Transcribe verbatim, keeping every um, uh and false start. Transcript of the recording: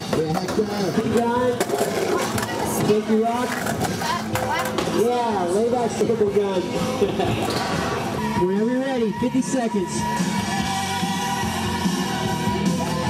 Keep going. Sticky rock. Yeah, lay back circle gun. Whenever you're ready, fifty seconds.